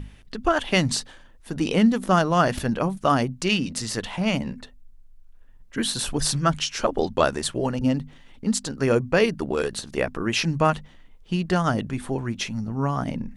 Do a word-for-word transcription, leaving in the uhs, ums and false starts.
Depart hence, for the end of thy life and of thy deeds is at hand." Drusus was much troubled by this warning, and instantly obeyed the words of the apparition, but he died before reaching the Rhine.